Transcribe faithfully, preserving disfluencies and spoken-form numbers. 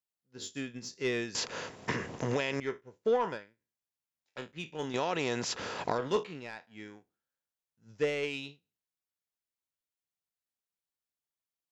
the students is when you're performing and people in the audience are looking at you, they